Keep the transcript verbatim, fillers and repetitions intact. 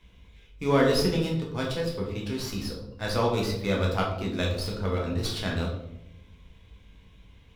You are listening into Podchats for Future Season. As always, if you have a topic you'd like us to cover on this channel,